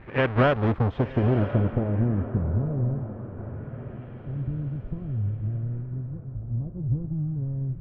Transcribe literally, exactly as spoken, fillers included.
Ed Bradley from sixty meters from the call here.